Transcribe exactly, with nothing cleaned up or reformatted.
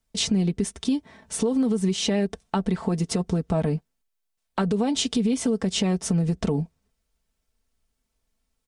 Цветочные лепестки словно возвещают о приходе теплой поры. Одуванчики весело качаются на ветру.